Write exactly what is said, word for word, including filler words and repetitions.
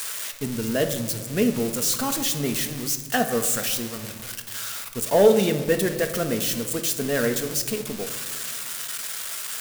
In the legends of Mabel, the Scottish nation was ever freshly remembered, with all the embittered declamation of which the narrator was capable.